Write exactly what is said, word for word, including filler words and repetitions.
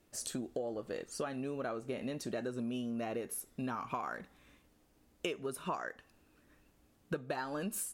to all of it. So I knew what I was getting into. That doesn't mean that it's not hard. It was hard. The balance